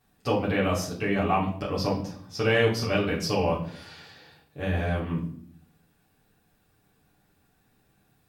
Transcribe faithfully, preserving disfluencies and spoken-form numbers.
de med deras nya lampor och sånt. Så det är också väldigt så... Eh,